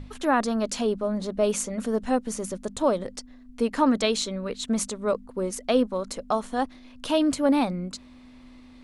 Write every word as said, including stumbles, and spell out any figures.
After adding a table and a basin for the purposes of the toilet, the accommodation which Mister Rook was able to offer came to an end.